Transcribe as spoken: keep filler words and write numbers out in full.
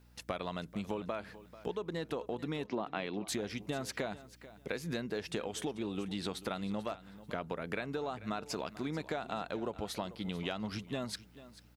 v parlamentných voľbách. Podobne to odmietla aj Lucia Žitňanská. Prezident ešte oslovil ľudí zo strany Nova, Gábora Grendela, Marcela Klimeka a europoslankyňu Janu Žitňanskú.